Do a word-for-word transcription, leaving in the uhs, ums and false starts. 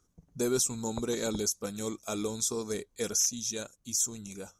Debe su nombre al español Alonso de Ercilla y Zúñiga.